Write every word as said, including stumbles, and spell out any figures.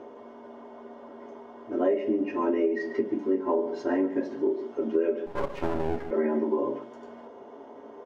Malaysian Chinese typically hold the same festivals observed by Chinese around the world.